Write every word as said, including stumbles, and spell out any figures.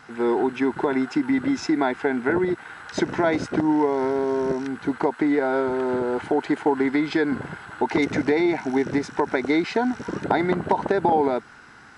The audio quality B B C, my friend, very surprised to um, to copy uh, forty-four division. Okay, today with this propagation, I'm in portable. Uh,